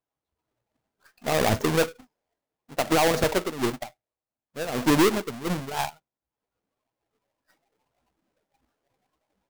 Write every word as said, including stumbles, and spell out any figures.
Đó là thứ nhất. Tập lâu sao có kinh nghiệm tập. Nếu bạn chưa biết nó tùm lum la.